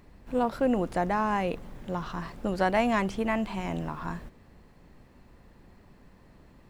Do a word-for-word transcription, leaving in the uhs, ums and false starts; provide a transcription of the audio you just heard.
เราคือหนูจะได้เหรอคะหนูจะได้งานที่นั่นแทนเหรอคะ